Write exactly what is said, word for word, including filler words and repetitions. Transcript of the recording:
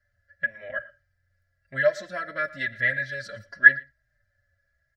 and more. We also talk about the advantages of grid